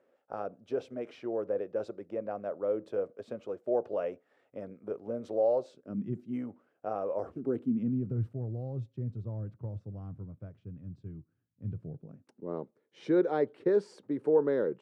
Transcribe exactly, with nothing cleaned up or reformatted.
Uh, just make sure that it doesn't begin down that road to essentially foreplay. And the Lynn's laws, um, if you uh, are breaking any of those four laws, chances are it's crossed the line from affection into into foreplay. Wow. Should I kiss before marriage?